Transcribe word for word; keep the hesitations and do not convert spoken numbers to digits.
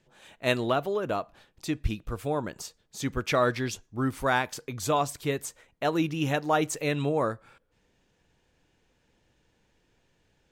and level it up to peak performance. Superchargers, roof racks, exhaust kits, L E D headlights, and more.